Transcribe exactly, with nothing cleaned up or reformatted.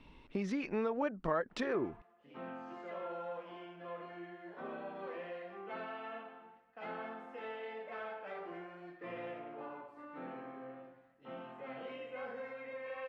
He's eating the wood part too.